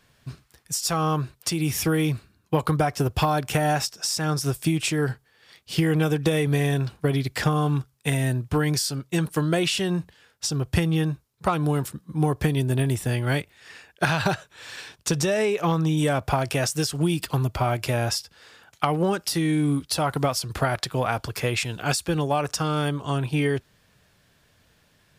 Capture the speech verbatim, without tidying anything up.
It's Tom, T D three. Welcome back to the podcast, Sounds of the Future. Here another day, man, ready to come and bring some information, some opinion, probably more more opinion than anything, right? Uh, today on the uh, podcast, this week on the podcast, I want to talk about some practical application. I spend a lot of time on here